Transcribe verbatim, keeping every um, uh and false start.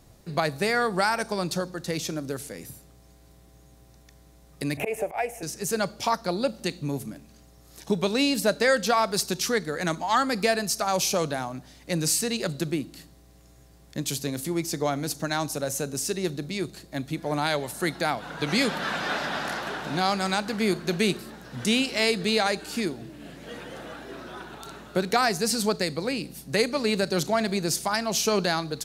by their radical interpretation of their faith. In the case of ISIS, it's an apocalyptic movement who believes that their job is to trigger an Armageddon-style showdown in the city of Dubuque. Interesting, a few weeks ago I mispronounced it. I said the city of Dubuque, and people in Iowa freaked out. Dubuque. No, no, not Dubuque, Dubuque. D A B I Q. But guys, this is what they believe. They believe that there's going to be this final showdown between